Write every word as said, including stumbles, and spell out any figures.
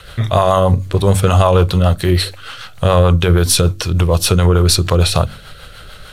a potom v N H L je to nějakých devět set dvacet nebo devět set padesát.